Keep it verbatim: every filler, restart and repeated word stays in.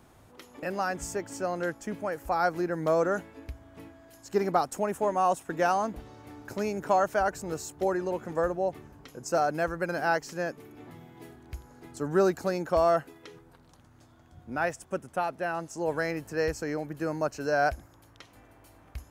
Inline six cylinder, two point five liter motor. It's getting about twenty-four miles per gallon. Clean Carfax in the sporty little convertible. It's uh, never been in an accident. It's a really clean car. Nice to put the top down. It's a little rainy today, so you won't be doing much of that.